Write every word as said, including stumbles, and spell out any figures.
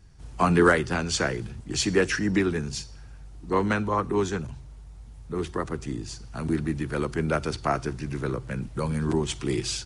on the right-hand side. You see there are three buildings. Government bought those, you know, those properties, and we'll be developing that as part of the development down in Rose Place.